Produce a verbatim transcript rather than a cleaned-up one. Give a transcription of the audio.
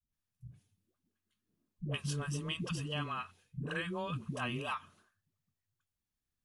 En su nacimiento se llama Rego Tailá.